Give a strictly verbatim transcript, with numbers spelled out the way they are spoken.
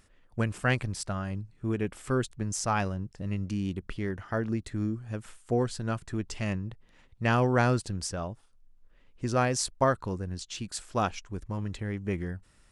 when Frankenstein, who had at first been silent and indeed appeared hardly to have force enough to attend, now roused himself, his eyes sparkled and his cheeks flushed with momentary vigor.